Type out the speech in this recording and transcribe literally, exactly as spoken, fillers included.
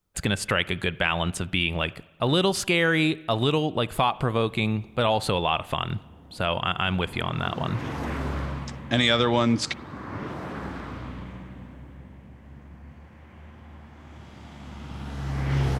it's going to strike a good balance of being like a little scary, a little like thought-provoking, but also a lot of fun. So I- I'm with you on that one. Any other ones?